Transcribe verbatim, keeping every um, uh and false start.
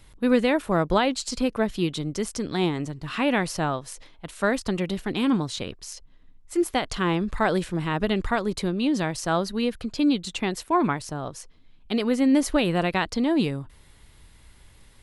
We were therefore obliged to take refuge in distant lands and to hide ourselves, at first under different animal shapes. Since that time, partly from habit and partly to amuse ourselves, we have continued to transform ourselves, and it was in this way that I got to know you.